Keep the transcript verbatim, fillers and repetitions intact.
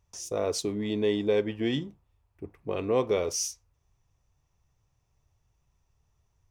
Saasowinayi laabi joyi tottuma nogas.